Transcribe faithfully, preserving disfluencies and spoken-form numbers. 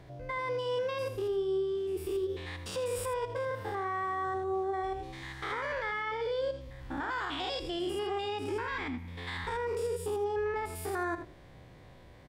Running is easy, she said the flower. I'm Molly. Oh, hey, Daisy, it's mine. I'm just singing my song.